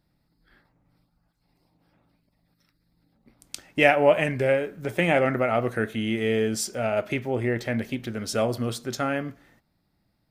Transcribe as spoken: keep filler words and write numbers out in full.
Yeah, well, and the the thing I learned about Albuquerque is uh, people here tend to keep to themselves most of the time,